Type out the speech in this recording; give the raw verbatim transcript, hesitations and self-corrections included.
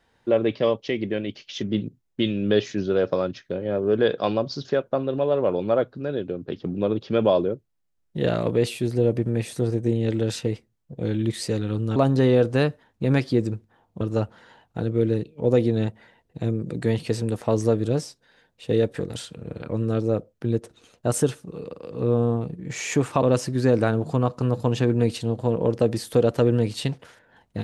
Nerede kebapçıya gidiyorsun, iki kişi bin, bin beş yüz liraya falan çıkıyor. Ya böyle anlamsız fiyatlandırmalar var. Onlar hakkında ne diyorsun peki? Bunları da kime bağlıyor? Ya o beş yüz lira bin beş yüz lira dediğin yerler şey öyle lüks yerler onlar. Falanca yerde yemek yedim orada. Hani böyle o da yine hem genç kesimde fazla biraz şey yapıyorlar. Ee, Onlar da millet ya sırf e, şu fa- orası güzeldi. Hani bu konu hakkında konuşabilmek için o konu- orada bir story atabilmek için yani